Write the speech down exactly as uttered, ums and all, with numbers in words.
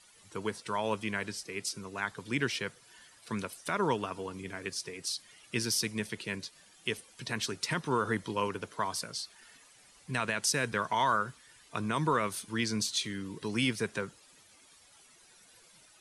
the withdrawal of the United States and the lack of leadership from the federal level in the United States is a significant, if potentially temporary, blow to the process. Now, that said, there are a number of reasons to believe that the